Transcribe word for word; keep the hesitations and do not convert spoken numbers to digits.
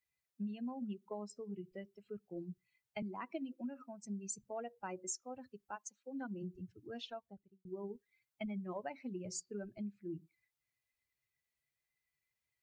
Meemaal Newcastle-roete te voorkom. 'n Lek in die ondergrondse munisipale pyp beskadig die pad se fondament en veroorsaak dat riool in 'n nabygeleë stroom invloei.